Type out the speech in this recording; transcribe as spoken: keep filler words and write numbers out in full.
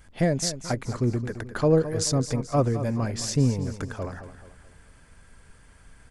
Hence, I concluded that the color is something other than my seeing of the color.